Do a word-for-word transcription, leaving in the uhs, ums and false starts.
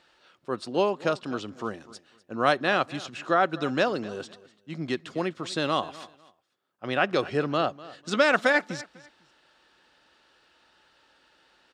for its loyal customers and friends. And right now, if you subscribe to their mailing list, you can get twenty percent off. I mean, I'd go hit them up. As a matter of fact, these